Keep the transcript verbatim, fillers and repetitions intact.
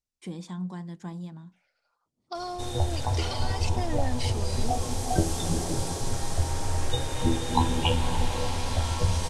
学相关的专业吗？嗯，他是属于